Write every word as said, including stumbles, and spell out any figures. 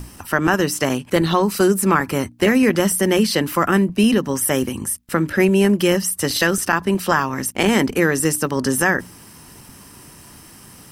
For Mother's Day, then Whole Foods Market. They're your destination for unbeatable savings, from premium gifts to show-stopping flowers and irresistible dessert.